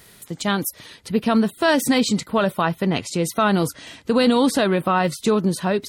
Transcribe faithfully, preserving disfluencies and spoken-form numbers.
the chance to become the first nation to qualify for next year's finals. The win also revives Jordan's hopes